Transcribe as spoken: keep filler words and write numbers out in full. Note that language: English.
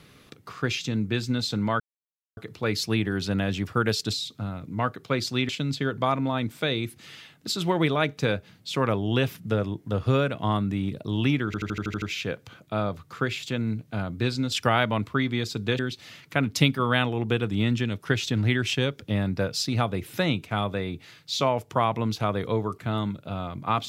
Christian business and marketplace leaders. And as you've heard us, dis, uh, marketplace leaders here at Bottom Line Faith, this is where we like to sort of lift the the hood on the leadership of Christian uh, business. Scribe on previous editions, kind of tinker around a little bit of the engine of Christian leadership and uh, see how they think, how they solve problems, how they overcome um, obstacles.